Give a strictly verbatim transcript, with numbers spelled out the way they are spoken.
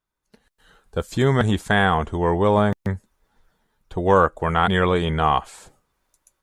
The few men he found who were willing to work were not nearly enough.